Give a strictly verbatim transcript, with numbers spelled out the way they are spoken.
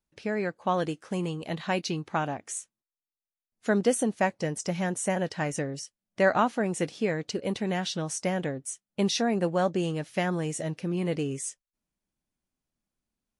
superior quality cleaning and hygiene products. From disinfectants to hand sanitizers, their offerings adhere to international standards, ensuring the well-being of families and communities.